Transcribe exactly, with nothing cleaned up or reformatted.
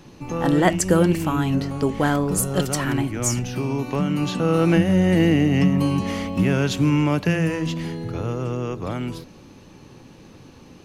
and let's go and find the wells of Tanit.